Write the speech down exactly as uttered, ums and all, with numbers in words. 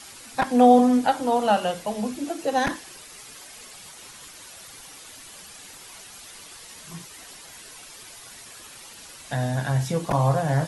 Arnold Arnold là là công bố chính thức chứ ta. À, à siêu khó đó hả?